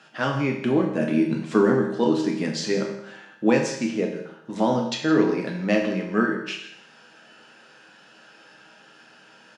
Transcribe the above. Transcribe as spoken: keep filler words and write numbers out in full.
how he adored that Eden forever closed against him, whence he had voluntarily and madly emerged.